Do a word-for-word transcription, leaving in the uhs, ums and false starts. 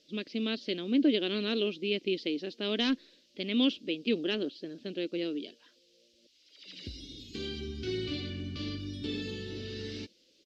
Las máximas en aumento llegarán a los dieciséis. Hasta ahora tenemos veintiún grados en el centro de Collado Villalba.